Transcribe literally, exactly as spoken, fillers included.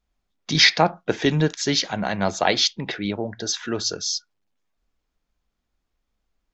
Die Stadt befindet sich an einer seichten Querung des Flusses.